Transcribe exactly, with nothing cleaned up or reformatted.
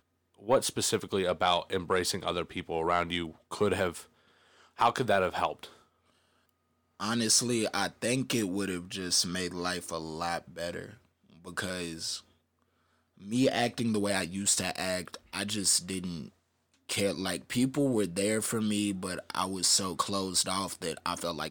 what specifically about embracing other people around you could have, how could that have helped? Honestly, I think it would have just made life a lot better, because me acting the way I used to act, I just didn't care. Like, people were there for me, but I was so closed off that I felt like